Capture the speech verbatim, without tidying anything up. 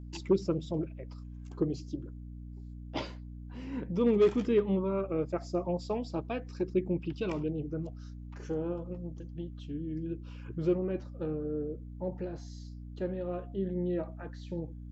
ce que ça me semble être comestible. Donc bah, écoutez, on va euh, faire ça ensemble, ça va pas être très très compliqué. Alors bien évidemment, comme d'habitude, nous allons mettre euh, en place caméra et lumière, action